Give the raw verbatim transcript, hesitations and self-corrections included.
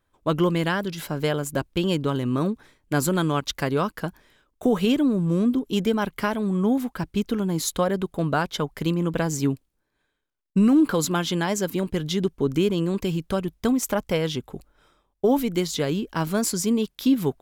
o aglomerado de favelas da Penha e do Alemão, na zona norte carioca, correram o mundo e demarcaram um novo capítulo na história do combate ao crime no Brasil. Nunca os marginais haviam perdido poder em um território tão estratégico. Houve desde aí avanços inequívocos